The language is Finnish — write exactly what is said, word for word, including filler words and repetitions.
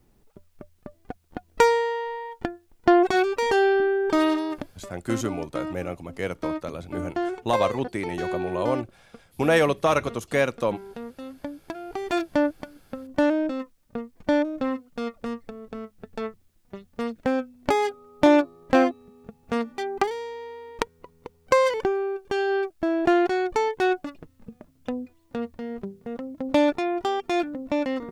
Hän kysyi multa, että meinaanko mä kertoa tällaisen yhden lavarutiinin, joka mulla on. Mun ei ollut tarkoitus kertoa.